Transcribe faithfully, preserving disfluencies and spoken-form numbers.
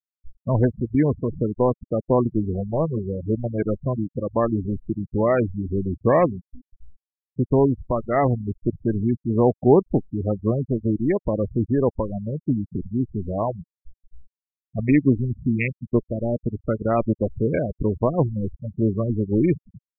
Não recebiam os sacerdotes católicos e romanos a remuneração de trabalhos espirituais e religiosos? Se todos pagávamos por serviços ao corpo, que razões haveria para fugir ao pagamento de serviços à alma? Amigos inscientes do caráter sagrado da fé aprovavam as conclusões egoístas.